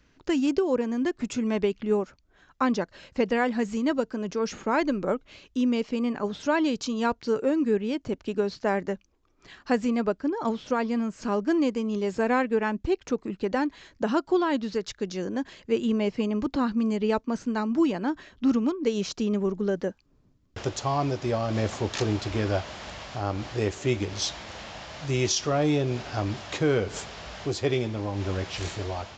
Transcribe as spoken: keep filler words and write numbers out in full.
yedi oranında küçülme bekliyor. Ancak Federal Hazine Bakanı Josh Frydenberg, I M F'nin Avustralya için yaptığı öngörüye tepki gösterdi. Hazine Bakanı, Avustralya'nın salgın nedeniyle zarar gören pek çok ülkeden daha kolay düze çıkacağını ve I M F'nin bu tahminleri yapmasından bu yana durumun değiştiğini vurguladı. The time that the I M F were putting together um, their figures, the Australian um, curve was heading in the wrong direction, if you like.